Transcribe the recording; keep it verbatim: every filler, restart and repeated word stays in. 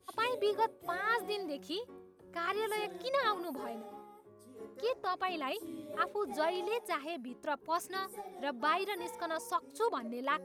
तपाईँ विगत पाँच दिनदेखि कार्यालय किन आउनु भएन? के तपाईँलाई आफू जहिले चाहे भित्र पस्न र बाहिर निस्कन सक्छु भन्ने लाग्छ?